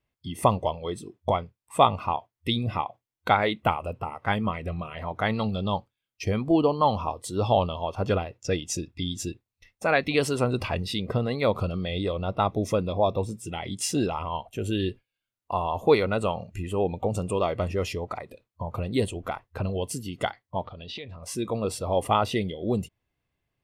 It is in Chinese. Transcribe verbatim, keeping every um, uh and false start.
以放管为主，管放好盯好，该打的打，该买的买，该弄的弄，全部都弄好之后呢，他就来这一次第一次，再来第二次算是弹性，可能有可能没有，那大部分的话都是只来一次啦，就是呃，会有那种比如说我们工程做到一半需要修改的，可能业主改，可能我自己改，可能现场施工的时候发现有问题，